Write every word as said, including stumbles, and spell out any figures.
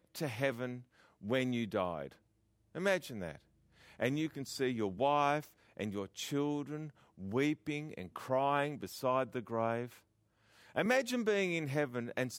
to heaven when you died. Imagine that. And you can see your wife and your children weeping and crying beside the grave. Imagine being in heaven and